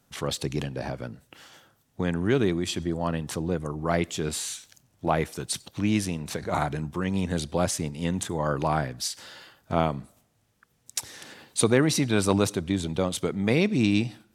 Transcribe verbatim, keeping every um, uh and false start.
for us to get into heaven, when really we should be wanting to live a righteous life that's pleasing to God and bringing his blessing into our lives. Um, so they received it as a list of do's and don'ts, but maybe